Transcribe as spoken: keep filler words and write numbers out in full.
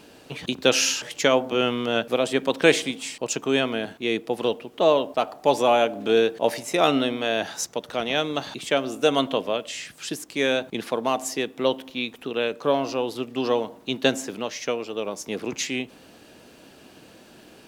I też chciałbym wyraźnie podkreślić, oczekujemy jej powrotu. To tak poza jakby oficjalnym spotkaniem i chciałem zdemontować wszystkie informacje, plotki, które krążą z dużą intensywnością, że do nas nie wróci.